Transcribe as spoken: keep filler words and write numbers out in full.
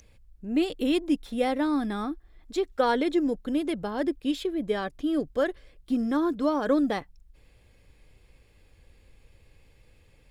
में एह् दिक्खियै र्हान आं जे कालज मुक्कने दे बाद किश विद्यार्थियें उप्पर किन्ना दुहार होंदा ऐ।